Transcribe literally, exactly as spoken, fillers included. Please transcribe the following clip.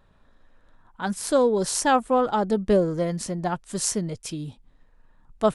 and so were several other buildings in that vicinity. But